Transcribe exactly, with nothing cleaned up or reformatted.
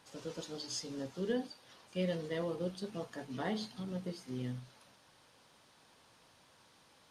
de totes les assignatures, que eren deu o dotze pel cap baix el mateix dia.